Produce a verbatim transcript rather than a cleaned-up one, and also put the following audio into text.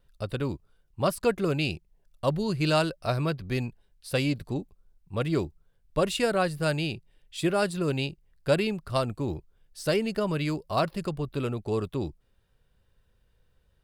అతడు మస్కట్లోని Abu Hilal Ahmed bin సయీద్కు మరియు Persia రాజధాని షిరాజ్లోని కరీం ఖాన్కు సైనిక మరియు ఆర్థిక పొత్తులను కోరుతూ.